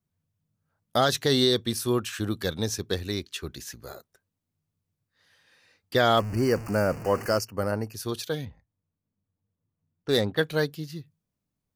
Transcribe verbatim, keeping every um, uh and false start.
आज का ये एपिसोड शुरू करने से पहले एक छोटी सी बात। क्या आप भी अपना पॉडकास्ट बनाने की सोच रहे हैं? तो एंकर ट्राई कीजिए।